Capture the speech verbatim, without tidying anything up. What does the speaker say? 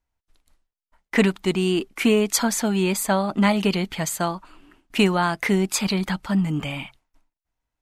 그룹들이 괴 처소 위에서 날개를 펴서 괴와 그 채를 덮었는데